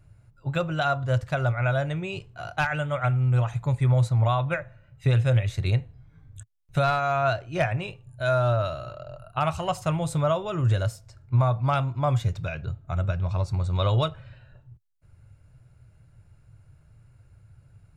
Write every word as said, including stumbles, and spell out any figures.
وقبل لا ابدا اتكلم عن الانمي اعلنوا عن انه راح يكون في موسم رابع في ألفين وعشرين. فيعني آه انا خلصت الموسم الاول وجلست ما ما ما مشيت بعده. انا بعد ما خلصت الموسم الاول